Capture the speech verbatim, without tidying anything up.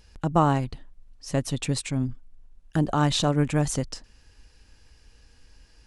"Abide," said Sir Tristram, "and I shall redress it."